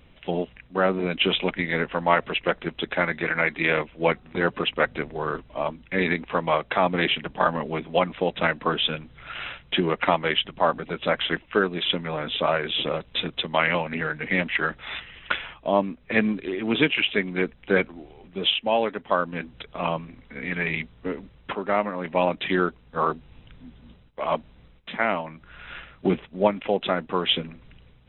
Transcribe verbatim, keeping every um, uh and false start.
rather than just looking at it from my perspective to kind of get an idea of what their perspective were. Um, anything from a combination department with one full-time person to a combination department that's actually fairly similar in size uh, to, to my own here in New Hampshire. Um, and it was interesting that, that the smaller department um, in a predominantly volunteer or uh, town with one full-time person